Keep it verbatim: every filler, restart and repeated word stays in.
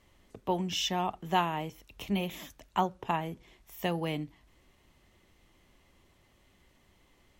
bownsio, ddaeth, cnicht, alpau, thywyn.